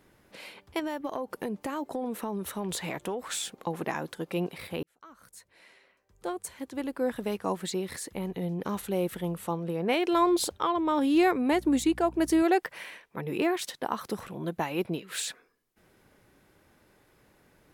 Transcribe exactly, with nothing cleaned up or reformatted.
En we hebben ook een taalcolumn van Frans Hertogs over de uitdrukking geef acht. Dat, het willekeurige weekoverzicht en een aflevering van Leer Nederlands. Allemaal hier, met muziek ook natuurlijk. Maar nu eerst de achtergronden bij het nieuws.